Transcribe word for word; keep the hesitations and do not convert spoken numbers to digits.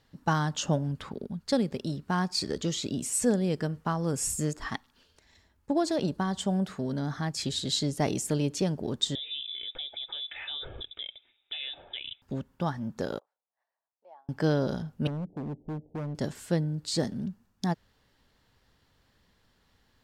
巴冲突，这里的以巴指的就是以色列跟巴勒斯坦。不过这个以巴冲突呢，它其实是在以色列建国之不断的两个民族之间的纷争。那